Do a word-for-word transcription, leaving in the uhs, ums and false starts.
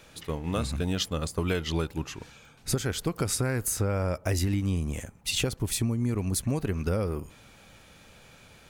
у нас, uh-huh. конечно, оставляет желать лучшего. Слушай, что касается озеленения. Сейчас по всему миру мы смотрим, да,